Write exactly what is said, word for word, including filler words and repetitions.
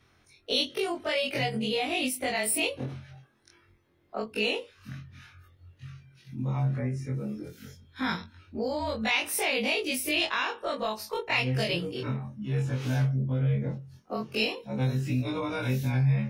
एक के ऊपर एक रख दिया है इस तरह से। ओके, कैसे बंद करते हैं? हाँ, वो बैक साइड है जिससे आप बॉक्स को पैक करेंगे। ये सब ऊपर रहेगा। ओके, अगर सिंगल वाला रहता है